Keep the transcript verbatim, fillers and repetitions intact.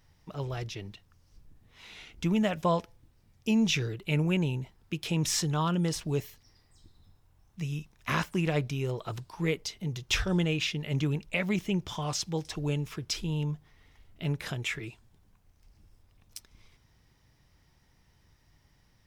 a legend. Doing that vault injured and winning became synonymous with the athlete ideal of grit and determination and doing everything possible to win for team and country.